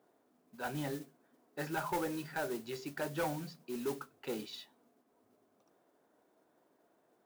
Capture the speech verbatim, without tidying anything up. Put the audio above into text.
Danielle es la joven hija de Jessica Jones y Luke Cage.